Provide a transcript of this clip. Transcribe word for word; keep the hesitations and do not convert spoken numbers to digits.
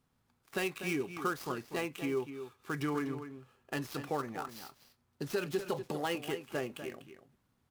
Thank, thank you, you, personally, thank, thank you, you for doing, doing and supporting, and supporting us. us. Instead of just Instead a blanket, just a blanket thank, thank you. you.